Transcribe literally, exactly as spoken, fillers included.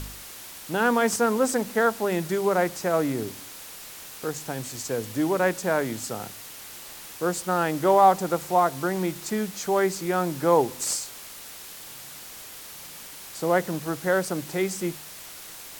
Now, my son, listen carefully and do what I tell you. First time she says, do what I tell you, son. Verse nine, go out to the flock, bring me two choice young goats, so I can prepare some tasty